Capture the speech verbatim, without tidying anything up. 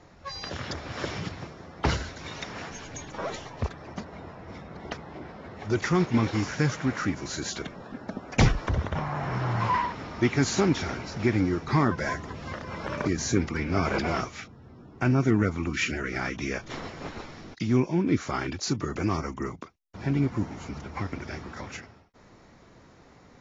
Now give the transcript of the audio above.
The Trunk Monkey Theft Retrieval System. Because sometimes getting your car back is simply not enough. Another revolutionary idea. You'll only find at Suburban Auto Group. Pending approval from the Department of Agriculture.